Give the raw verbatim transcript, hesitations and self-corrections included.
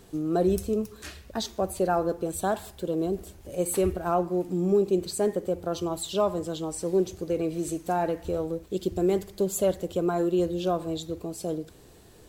marítimo. Acho que pode ser algo a pensar futuramente. É sempre algo muito interessante até para os nossos jovens, os nossos alunos poderem visitar aquele equipamento que estou certa que a maioria dos jovens do Conselho